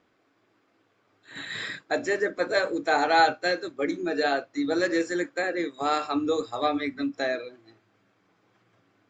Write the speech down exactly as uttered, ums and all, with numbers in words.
अच्छा, जब पता है उतारा आता है तो बड़ी मजा आती, मतलब जैसे लगता है अरे वाह हम लोग हवा में एकदम तैर रहे हैं।